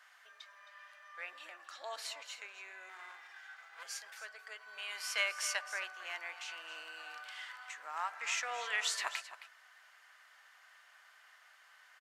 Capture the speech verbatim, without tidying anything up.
Bring him closer to you. Listen for the good music. Separate the energy. Drop your shoulders. Tuck, tuck.